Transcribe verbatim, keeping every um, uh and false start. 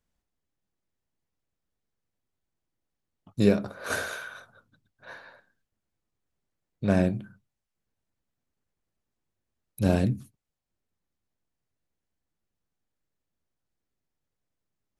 Ja. Nein. Nein.